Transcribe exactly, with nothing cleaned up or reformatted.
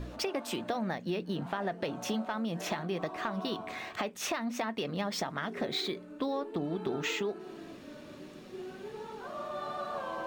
这个举动呢，也引发了北京方面强烈的抗议，还呛瞎点名要小马可仕多读读书。